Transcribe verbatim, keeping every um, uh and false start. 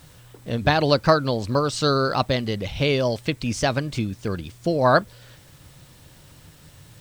In Battle of Cardinals, Mercer upended Hale fifty-seven to thirty-four.